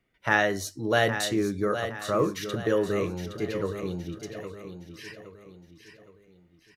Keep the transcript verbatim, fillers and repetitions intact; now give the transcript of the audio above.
has led has to your led approach to, to building digital community today?